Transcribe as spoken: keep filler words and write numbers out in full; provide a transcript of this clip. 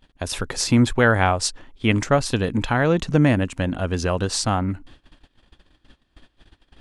As for Kasim's warehouse, he entrusted it entirely to the management of his eldest son.